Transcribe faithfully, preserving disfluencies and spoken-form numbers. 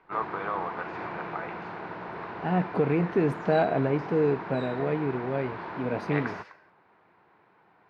No, pero votar siempre al país. Ah, Corrientes está al ladito de Paraguay, Uruguay y Brasil. Ex.